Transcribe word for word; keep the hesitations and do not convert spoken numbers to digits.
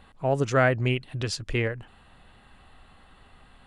All the dried meat had disappeared.